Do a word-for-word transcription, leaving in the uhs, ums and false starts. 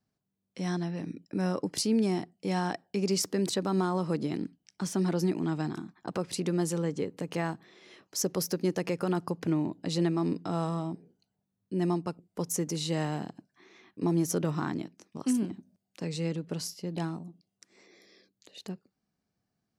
Já nevím. Upřímně, já i když spím třeba málo hodin a jsem hrozně unavená a pak přijdu mezi lidi, tak já se postupně tak jako nakopnu, že nemám, uh, nemám pak pocit, že mám něco dohánět vlastně. Mm. Takže jedu prostě dál. Takže tak.